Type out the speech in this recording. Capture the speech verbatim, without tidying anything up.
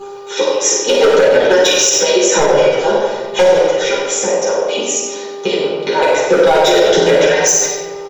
Folks in the technology space, however, have a different set of needs they would like the budget to address.